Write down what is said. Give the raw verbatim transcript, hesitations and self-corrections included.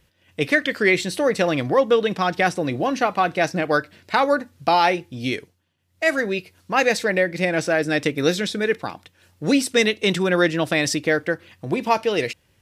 A character creation, storytelling, and world-building podcast on the One Shot Podcast Network, powered by you. Every week, my best friend Eric Gatanos and I take a listener-submitted prompt. We spin it into an original fantasy character, and we populate a